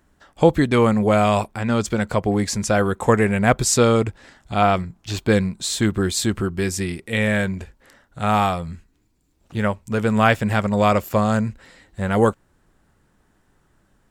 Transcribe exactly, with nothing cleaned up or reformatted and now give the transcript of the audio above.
Hope you're doing well. I know it's been a couple weeks since I recorded an episode. Um, just been super, super busy and, um, you know, living life and having a lot of fun. And I work